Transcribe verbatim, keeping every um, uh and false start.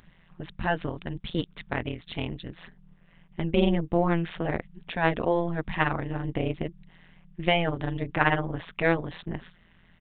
was puzzled and piqued by these changes, and being a born flirt, tried all her powers on David, veiled under guileless girlishness.